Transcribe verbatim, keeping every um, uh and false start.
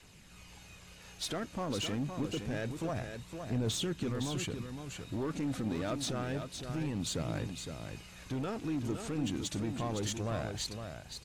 Start polishing, Start polishing with the pad, with flat, the pad flat in a circular, in a circular motion, motion, working from the outside, from the outside to the inside. To the inside. Do not leave Do the fringes, not leave to, be, fringes polished to be polished last. last.